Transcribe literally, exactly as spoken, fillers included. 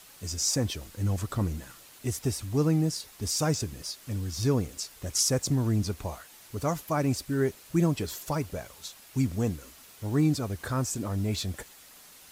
is essential in overcoming them. It's this willingness, decisiveness, and resilience that sets Marines apart. With our fighting spirit, we don't just fight battles, we win them. Marines are the constant our nation...